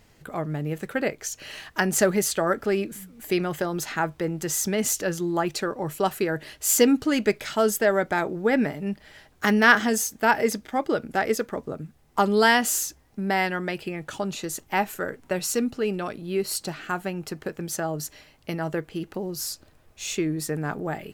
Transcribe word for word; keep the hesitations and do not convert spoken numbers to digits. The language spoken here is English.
are many of the critics. And so historically, f- female films have been dismissed as lighter or fluffier simply because they're about women. And that has that is a problem. That is a problem. Unless men are making a conscious effort, they're simply not used to having to put themselves in other people's shoes in that way.